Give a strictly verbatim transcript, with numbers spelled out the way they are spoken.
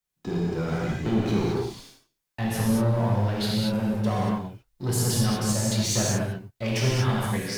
And for more on Late Mervyn Donald, listen to number seventy-seven, Adrian Humphreys.